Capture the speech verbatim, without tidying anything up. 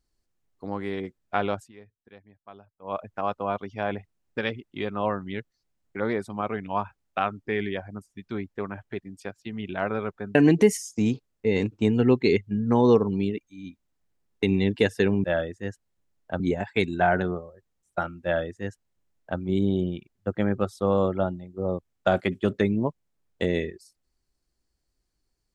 como que algo así de estrés, mi espalda estaba, estaba toda rígida del estrés y de no dormir. Creo que eso me arruinó bastante el viaje. No sé si tuviste una experiencia similar de repente. Realmente sí, eh, entiendo lo que es no dormir y tener que hacer un a veces a viaje largo, bastante a veces. A mí lo que me pasó, la anécdota que yo tengo es